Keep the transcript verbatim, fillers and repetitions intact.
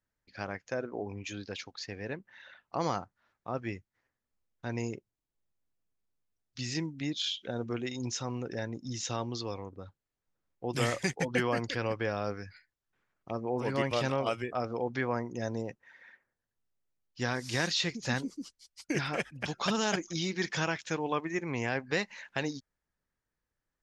bir karakter ve oyuncuyu da çok severim. Ama abi hani bizim bir yani böyle insanlı yani İsa'mız var orada. O da Obi-Wan Kenobi abi. Abi Obi-Wan Obi-Wan Kenobi abi. abi Obi-Wan yani ya gerçekten ya bu kadar iyi bir karakter olabilir mi ya? Ve hani